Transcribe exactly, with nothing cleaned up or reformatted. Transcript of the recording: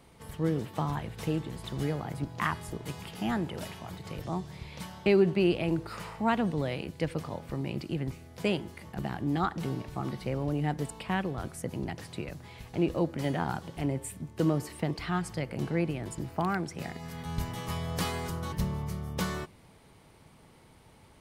through five pages to realize you absolutely can do it farm to table. It would be incredibly difficult for me to even think about not doing it farm to table when you have this catalog sitting next to you and you open it up and it's the most fantastic ingredients and farms here.